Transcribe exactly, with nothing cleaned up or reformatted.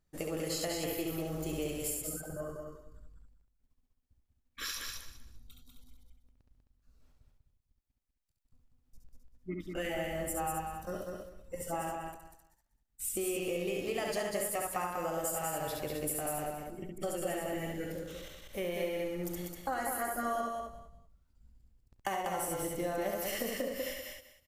quelle scene dei film muti che, che sembrano... Eh, esatto, esatto. Sì, che lì, lì la gente è scappata dalla sala perché perché stava tutto bene. E, no, è stato... Eh no, sì, effettivamente.